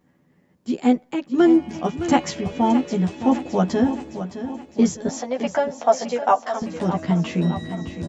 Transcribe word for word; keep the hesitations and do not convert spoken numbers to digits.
The enactment of tax reform in the fourth quarter is a significant positive outcome for the country.